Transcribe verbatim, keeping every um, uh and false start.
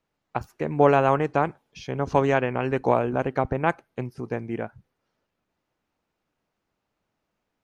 Azken bolada honetan, xenofobiaren aldeko aldarrikapenak entzuten dira.